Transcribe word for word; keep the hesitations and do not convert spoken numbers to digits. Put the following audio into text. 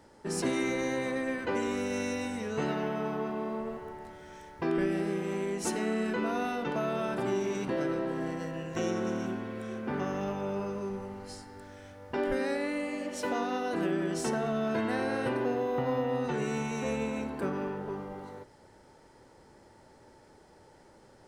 Here below, praise Him above, ye heavenly hosts. Praise Father, Son, and Holy Ghost.